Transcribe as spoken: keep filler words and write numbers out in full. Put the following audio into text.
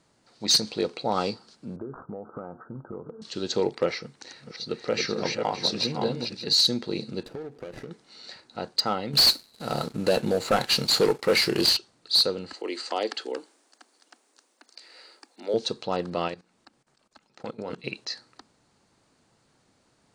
we simply apply this small fraction to, to the total pressure. So the pressure of oxygen then is simply the total pressure uh, times uh, that mole fraction. So total pressure is seven forty-five torr multiplied by zero point one eight.